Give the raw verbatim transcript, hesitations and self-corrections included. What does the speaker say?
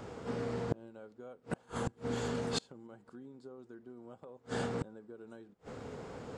And I've got some of my green zoes, they're doing well, and they've got a nice